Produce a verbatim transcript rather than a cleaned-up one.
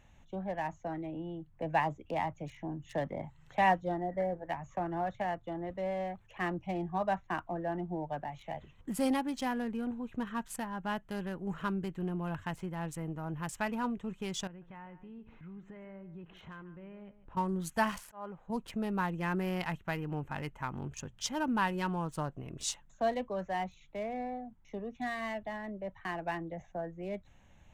توجه رسانه‌ای به وضعیتشون شده، چه از جانب رسانه‌ها چه از جانب کمپین‌ها و فعالان حقوق بشری. زینب جلالیان حکم حبس ابد داره، او هم بدون مرخصی در زندان هست، ولی همونطور که اشاره کردی روز یک شنبه پانزده سال حکم مریم اکبری منفرد تموم شد. چرا مریم آزاد نمیشه؟ سال گذشته شروع کردن به پرونده سازی